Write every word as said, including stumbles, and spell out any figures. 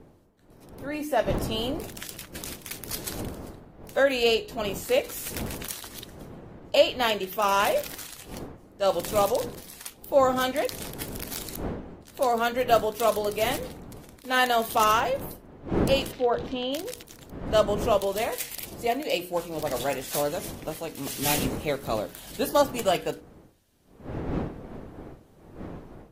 three seventeen, thirty-eight twenty-six, eight ninety-five, double trouble, four hundred, four hundred, double trouble again, nine oh five, eight fourteen, double trouble there. See, I knew eight fourteen was like a reddish color. That's that's like Maggie's hair color. This must be like the